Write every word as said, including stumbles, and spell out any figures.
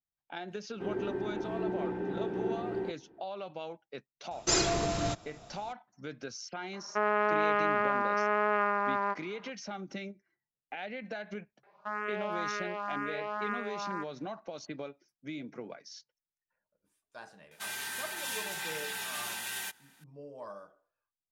And this is what Labua is all about. Labua is all about a thought. A thought with the science creating wonders. We created something, added that with innovation, and where innovation was not possible, we improvised. Fascinating. Tell me a little bit um, more